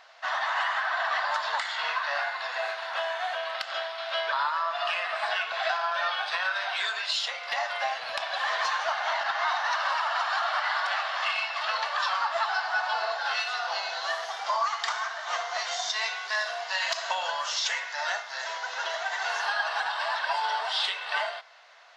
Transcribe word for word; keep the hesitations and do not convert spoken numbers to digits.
Shake that thing. Shake that thing. Oh, shake that thing. Oh, shake that.